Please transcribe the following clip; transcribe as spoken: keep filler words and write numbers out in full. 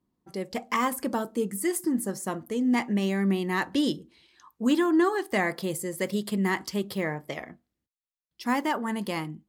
to ask about the existence of something that may or may not be. We don't know if there are cases that he cannot take care of there. Try that one again.